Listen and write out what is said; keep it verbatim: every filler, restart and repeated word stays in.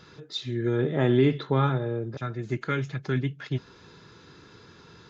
Tu es allé, toi, euh, dans des écoles catholiques primaires?